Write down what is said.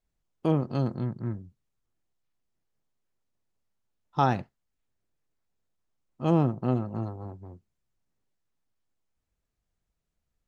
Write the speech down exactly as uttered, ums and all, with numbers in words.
うんうんうんうん。はい。うんうんうんうんうん。